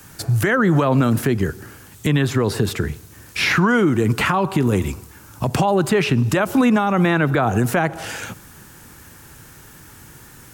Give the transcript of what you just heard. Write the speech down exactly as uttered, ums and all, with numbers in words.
Very well-known figure in Israel's history. Shrewd and calculating. A politician, definitely not a man of God. In fact,